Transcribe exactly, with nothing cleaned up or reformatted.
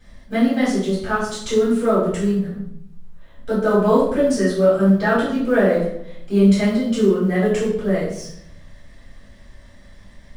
Many messages passed to and fro between them. But though both princes were undoubtedly brave, the intended duel never took place.